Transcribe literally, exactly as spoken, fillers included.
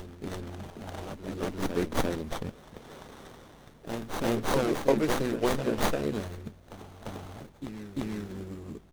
in lovely big sailing ship. And so, so obviously when you're sailing, you